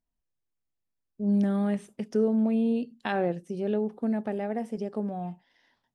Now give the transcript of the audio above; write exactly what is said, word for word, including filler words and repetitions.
No, es, estuvo muy, a ver, si yo le busco una palabra sería como